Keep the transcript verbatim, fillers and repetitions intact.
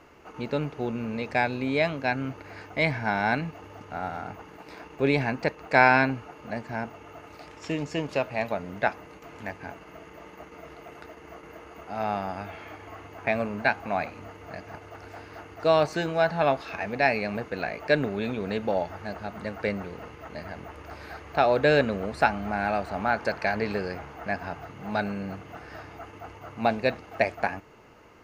มีต้นทุนในการเลี้ยงการให้อาหารบริหารจัดการนะครับซึ่งซึ่งจะแพงกว่าหนูดักนะครับแพงกว่าหนูดักหน่อยนะครับก็ซึ่งว่าถ้าเราขายไม่ได้ยังไม่เป็นไรก็หนูยังอยู่ในบ่อนะครับยังเป็นอยู่นะครับถ้าออเดอร์หนูสั่งมาเราสามารถจัดการได้เลยนะครับมันมันก็แตกต่าง